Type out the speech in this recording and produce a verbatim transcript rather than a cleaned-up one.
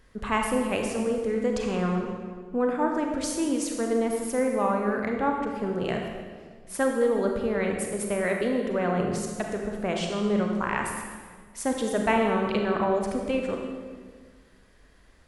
Passing hastily through the town, one hardly perceives where the necessary lawyer and doctor can live. So little appearance is there of any dwellings of the professional middle class, such as abound in our old cathedral.